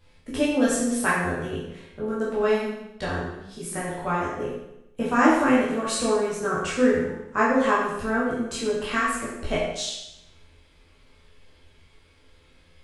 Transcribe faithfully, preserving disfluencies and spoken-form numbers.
The king listened silently, and when the boy had done, he said quietly, "If I find that your story is not true, I will have you thrown into a cask of pitch.